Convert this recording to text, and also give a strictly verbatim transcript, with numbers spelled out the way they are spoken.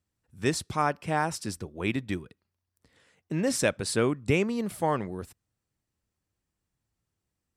This podcast is the way to do it. In this episode, Damian Farnworth